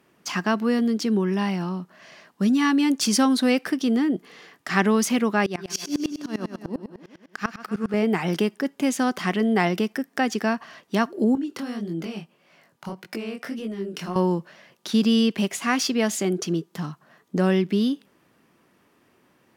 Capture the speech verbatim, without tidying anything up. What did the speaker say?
작아 보였는지 몰라요. 왜냐하면 지성소의 크기는 가로 세로가 약 십 미터였고 각 그룹의 날개 끝에서 다른 날개 끝까지가 약 오 미터였는데 법궤의 크기는 겨우 길이 백사십여 센티미터, 넓이